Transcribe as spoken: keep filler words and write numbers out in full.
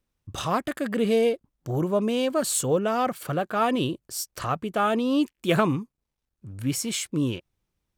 भाटकगृहे पूर्वमेव सोलार् फलकानि स्थापितानीत्यहं विसिष्मिये।